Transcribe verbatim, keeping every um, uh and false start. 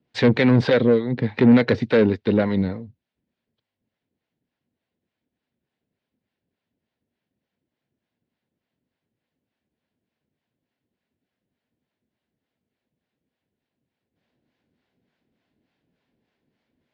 Que en un cerro, que que en una casita de de lámina.